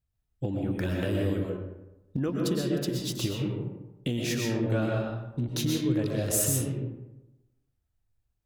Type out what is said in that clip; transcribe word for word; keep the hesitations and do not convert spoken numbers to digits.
omu Uganda yoona n'obu kiraba kiri kityo enshonga nk'ibura rya sente